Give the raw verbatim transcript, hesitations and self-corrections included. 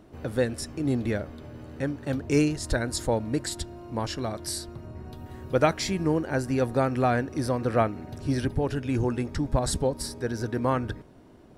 events in India. M M A stands for Mixed Martial Arts. Badakshi, known as the Afghan Lion, is on the run. He's reportedly holding two passports. There is a demand